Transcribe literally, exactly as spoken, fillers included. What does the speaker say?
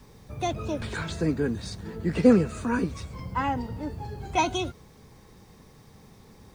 Gosh, thank goodness. You gave me a fright. Um, take it.